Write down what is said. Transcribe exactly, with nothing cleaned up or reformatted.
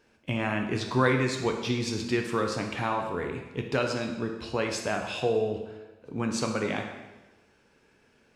And as great as what Jesus did for us on Calvary, it doesn't replace that hole when somebody